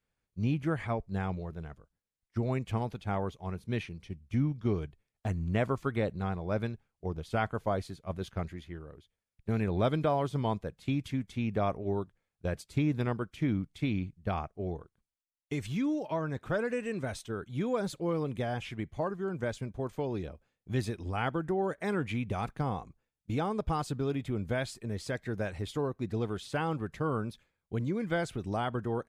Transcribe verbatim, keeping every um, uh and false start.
need your help now more than ever. Join Tunnel to Towers on its mission to do good and never forget nine eleven or the sacrifices of this country's heroes. Donate eleven dollars a month at T two T dot org. That's T, the number two, T dot org. If you are an accredited investor, U S oil and gas should be part of your investment portfolio. Visit Labrador Energy dot com. Beyond the possibility to invest in a sector that historically delivers sound returns, when you invest with Labrador